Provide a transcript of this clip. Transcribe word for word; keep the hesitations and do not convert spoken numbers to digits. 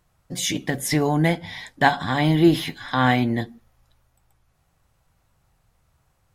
Citazione da Heinrich Heine.